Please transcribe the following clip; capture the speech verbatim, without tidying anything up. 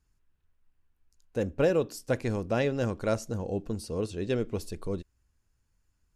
ten prerod z takého naivného, krásneho open source, že ideme proste kodiť